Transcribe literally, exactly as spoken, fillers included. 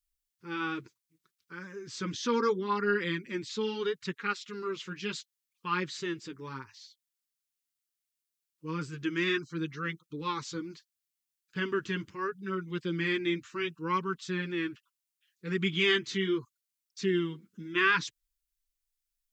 uh, uh, some soda water and, and sold it to customers for just five cents a glass. Well, as the demand for the drink blossomed, Pemberton partnered with a man named Frank Robertson, and, and they began to, to mass